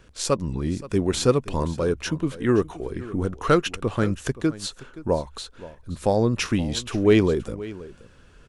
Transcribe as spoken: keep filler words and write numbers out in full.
Suddenly they were set upon by a troop of Iroquois who had crouched behind thickets, rocks, and fallen trees to waylay them.